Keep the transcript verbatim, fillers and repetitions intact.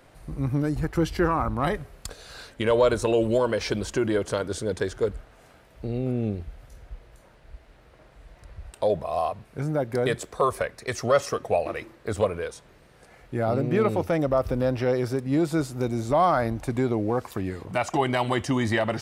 Mm-hmm. You twist your arm, right? You know what? It's a little warmish in the studio tonight. This is going to taste good. Mmm. Oh, Bob. Isn't that good? It's perfect. It's restaurant quality is what it is. Yeah, the mm. beautiful thing about the Ninja is it uses the design to do the work for you. That's going down way too easy. I better